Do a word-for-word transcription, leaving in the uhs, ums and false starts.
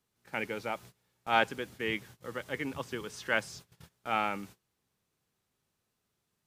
kind of goes up. Uh, it's a bit vague. Or I can also do it with stress. Um,